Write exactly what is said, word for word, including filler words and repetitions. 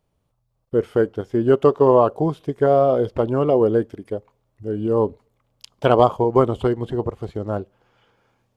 Perfecto. Sí, yo toco acústica, española o eléctrica. Eh, Yo trabajo, bueno, soy músico profesional.